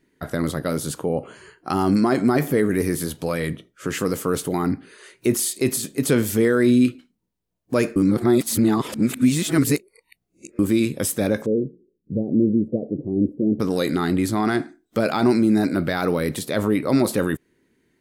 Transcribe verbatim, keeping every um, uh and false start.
back then was like, oh, this is cool. Um, my my favorite of his is Blade, for sure. The first one. It's it's it's a very like movie aesthetically. That movie's got the timestamp of the late nineties on it, but I don't mean that in a bad way. Just every almost every